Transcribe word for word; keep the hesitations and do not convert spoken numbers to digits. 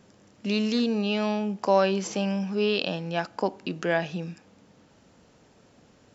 Lily Neo Goi Seng Hui and Yaacob Ibrahim